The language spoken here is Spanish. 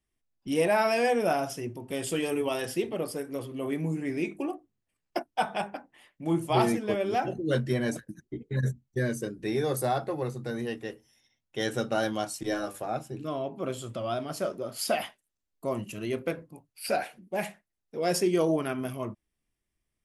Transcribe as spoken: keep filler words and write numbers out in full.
Y era de verdad, sí, porque eso yo lo iba a decir, pero se- lo, lo vi muy ridículo. Muy fácil, de Ridículo, verdad. porque tiene, tiene, tiene sentido, exacto, por eso te dije que, que esa está demasiado fácil. No, por eso estaba demasiado. O sea, concho, yo pe- o sea, bah, te voy a decir yo una mejor.